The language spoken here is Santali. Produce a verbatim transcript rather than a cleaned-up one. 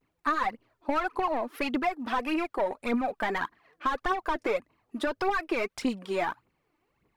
ᱟᱨ ᱦᱚᱲ ᱠᱚᱦᱚᱸ ᱯᱷᱤᱰᱵᱮᱠ ᱵᱷᱟᱜᱮ ᱜᱮᱠᱚ ᱮᱢᱚᱜ ᱠᱟᱱᱟ, ᱦᱟᱛᱟᱣ ᱠᱟᱛᱮᱫ ᱡᱚᱛᱚᱣᱟᱜ ᱜᱮ ᱴᱷᱤᱠ ᱜᱮᱭᱟ।